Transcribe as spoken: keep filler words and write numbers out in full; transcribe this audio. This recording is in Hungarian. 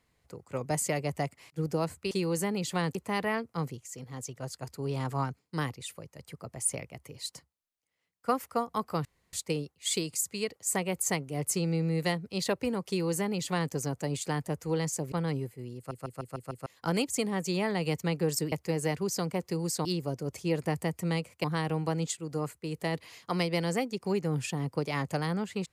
Tókról beszélgetek Rudolf Pichio zenés váltgitárrel, a Víg Színház igazgatójával. Már is folytatjuk a beszélgetést. Kafka a kastély, Shakespeare Szeged-Szeggel című műve és a Pinocchio zenés változata is látható lesz a van a jövő évben. A Népszínházi jelleget megőrző kétezer-huszonkettő húsz évadot hirdetett meg a háromban is Rudolf Péter, amelyben az egyik újdonság, hogy általános és